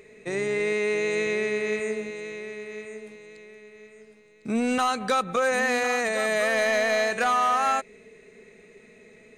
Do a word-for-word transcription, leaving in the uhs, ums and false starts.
ना घबरा